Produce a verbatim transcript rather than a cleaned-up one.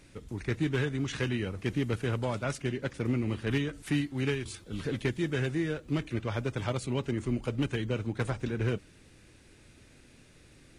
والكتيبة هذه مش خلية، الكتيبة فيها بعد عسكري أكثر منه من خلية في ولاية. الكتيبة هذه مكنت وحدات الحرس الوطني في مقدمتها إدارة مكافحة الإرهاب.